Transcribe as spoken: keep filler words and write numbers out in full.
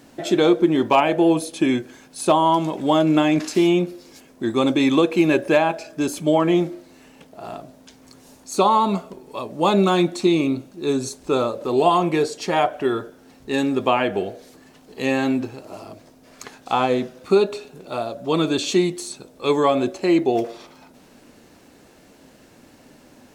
I want you to open your Bibles to Psalm one nineteen. We're going to be looking at that this morning. Uh, Psalm one nineteen is the, the longest chapter in the Bible. And uh, I put uh, one of the sheets over on the table.